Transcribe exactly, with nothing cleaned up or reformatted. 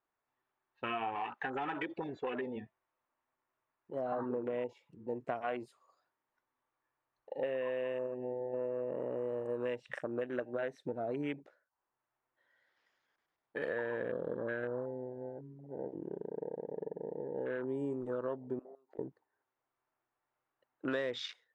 فكان زمانك جبته من سؤالين يعني. يا عم ماشي اللي انت عايزه. آه ماشي خمن لك بقى اسم لعيب. آه مين يا رب ممكن. ماشي